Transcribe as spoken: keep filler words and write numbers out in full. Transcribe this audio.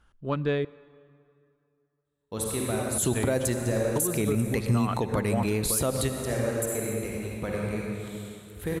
One day, उसके बाद सुप्रा gingival scaling technique को पढ़ेंगे, सब जिंजाइवल स्केलिंग टेक्निक पढ़ेंगे।